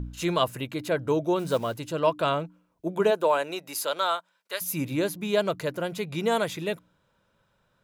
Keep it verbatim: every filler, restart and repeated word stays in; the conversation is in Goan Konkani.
पश्चीम आफ्रिकेच्या डोगोन जमातीच्या लोकांक उगड्या दोळ्यांनी दिसना त्या सिरियस बी ह्या नखेत्रांचें गिन्यान आशिल्लें.